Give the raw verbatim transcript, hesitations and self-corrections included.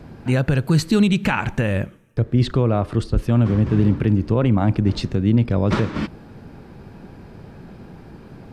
Per questioni di carte. Capisco la frustrazione ovviamente degli imprenditori, ma anche dei cittadini che a volte